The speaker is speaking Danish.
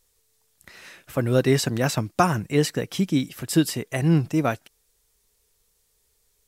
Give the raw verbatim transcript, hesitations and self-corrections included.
For noget af det, som jeg som barn elskede at kigge i fra tid til anden, det var